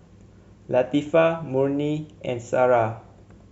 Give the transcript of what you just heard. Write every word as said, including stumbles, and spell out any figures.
Latifa Murni and Sarah